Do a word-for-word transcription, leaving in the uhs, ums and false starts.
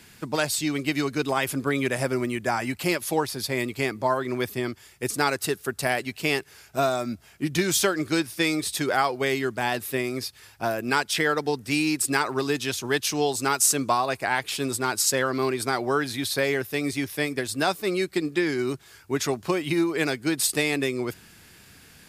to bless you and give you a good life and bring you to heaven when you die. You can't force his hand. You can't bargain with him. It's not a tit for tat. You can't um, you do certain good things to outweigh your bad things. Uh, not charitable deeds, not religious rituals, not symbolic actions, not ceremonies, not words you say or things you think. There's nothing you can do which will put you in a good standing with